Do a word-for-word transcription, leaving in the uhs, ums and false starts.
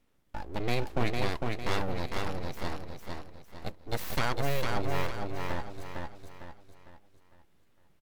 the main point is that the family